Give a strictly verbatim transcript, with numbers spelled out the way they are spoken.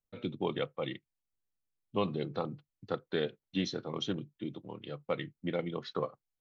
っていうところでやっぱり、飲んで歌、歌って人生楽しむっていうところに、やっぱり南の人は